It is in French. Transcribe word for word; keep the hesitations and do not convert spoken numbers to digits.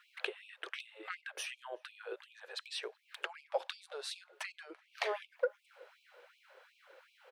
et toutes les étapes suivantes euh, dans les effets spéciaux. D'où l'importance de ce T deux. Oui.